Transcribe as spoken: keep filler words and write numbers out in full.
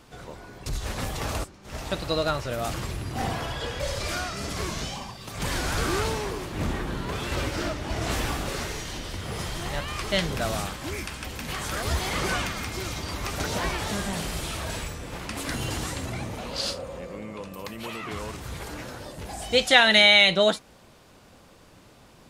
ちょっと届かんそれは。やってんだわ。出ちゃうねー。どうし